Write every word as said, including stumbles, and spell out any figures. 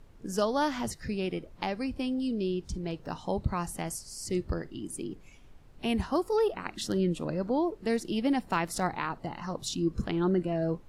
Zola has created everything you need to make the whole process super easy and hopefully actually enjoyable. There's even a five-star app that helps you plan on the go